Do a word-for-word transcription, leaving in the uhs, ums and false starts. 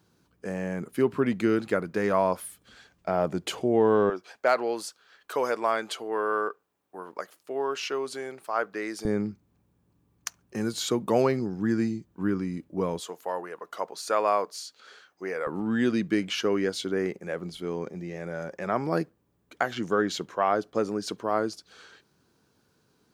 and feel pretty good. Got a day off. Uh, the tour, Bad Wolves co-headline tour, we're like four shows in, five days in. And it's so going really, really well so far. We have a couple sellouts. We had a really big show yesterday in Evansville, Indiana. And I'm like actually very surprised, pleasantly surprised.